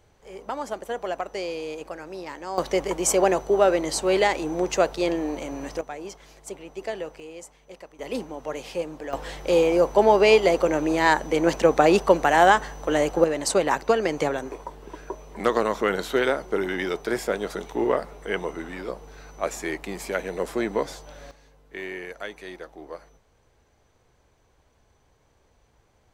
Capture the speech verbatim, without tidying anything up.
Eh, vamos a empezar por la parte de economía, ¿no? Usted dice, bueno, Cuba, Venezuela y mucho aquí en, en nuestro país se critica lo que es el capitalismo, por ejemplo. Eh, digo, ¿cómo ve la economía de nuestro país comparada con la de Cuba y Venezuela, actualmente hablando? No conozco Venezuela, pero he vivido tres años en Cuba, hemos vivido, hace quince años nos fuimos, eh, hay que ir a Cuba.